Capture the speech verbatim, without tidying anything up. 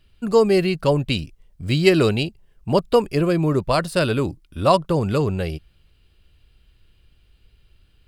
మాంట్గోమెరీ county, విఏలోని మొత్తం ఇరవై మూడు పాఠశాలలు లాక్డౌన్లో ఉన్నాయి.